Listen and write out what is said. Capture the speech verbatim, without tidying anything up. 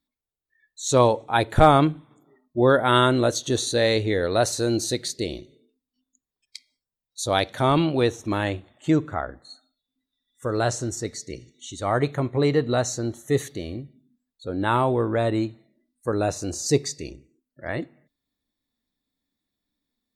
So I come, we're on, let's just say here, lesson sixteen. So I come with my cue cards for lesson sixteen. She's already completed lesson fifteen, so now we're ready for lesson sixteen, right?